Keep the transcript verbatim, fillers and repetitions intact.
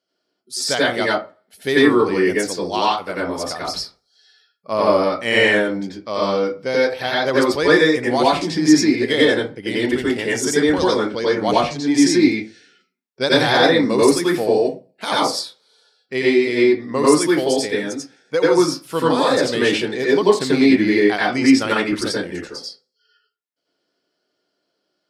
stacking up favorably against a lot of M L S Cups. Uh, and uh, that had that was played in Washington, D C Again, the game between Kansas City and Portland played in Washington, D C that had a mostly full house, a, a mostly full stands. That was, from my estimation, it looked to me to be at least ninety percent neutrals.